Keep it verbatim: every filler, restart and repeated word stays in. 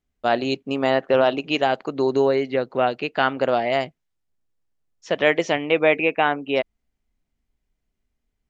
वाली इतनी मेहनत करवा ली कि रात को दो दो बजे जगवा के काम करवाया है। सैटरडे संडे बैठ के काम किया